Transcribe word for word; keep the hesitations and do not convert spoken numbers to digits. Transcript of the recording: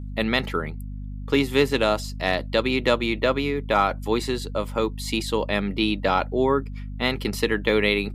and mentoring, please visit us at w w w dot voices of hope cecil m d dot org and consider donating